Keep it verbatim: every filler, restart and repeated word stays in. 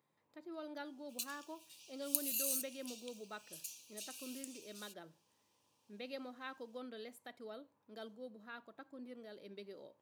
tatiwol ngal goobu haako e ngal woni dow mbege mo goobu bakka ina takkodirndi e magal mbege mo haako gondo less tatiwal ngal goobu haako takkodirngal e mbege o